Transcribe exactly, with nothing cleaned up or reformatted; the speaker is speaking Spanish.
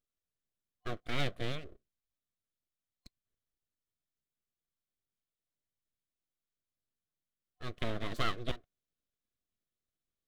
Ok, ok. Ok, o sea, yo